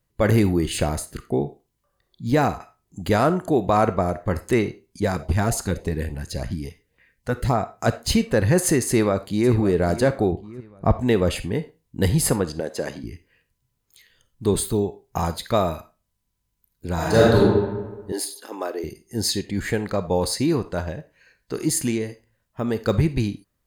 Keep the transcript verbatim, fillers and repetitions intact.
पढ़े हुए शास्त्र को या ज्ञान को बार बार पढ़ते या अभ्यास करते रहना चाहिए तथा अच्छी तरह से सेवा किए हुए राजा को अपने वश में नहीं समझना चाहिए। दोस्तों, आज का राजा तो हमारे इंस्टीट्यूशन का बॉस ही होता है, तो इसलिए हमें कभी भी